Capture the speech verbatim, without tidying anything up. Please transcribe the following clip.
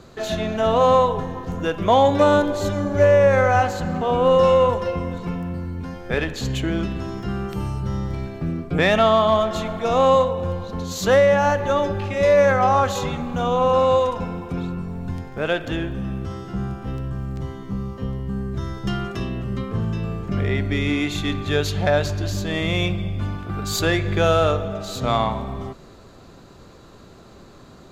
She knows that moments are rare, I suppose, but it's true. Then on she goes to say I don't care, or she knows that I do. Maybe she just has to sing for the sake of the song.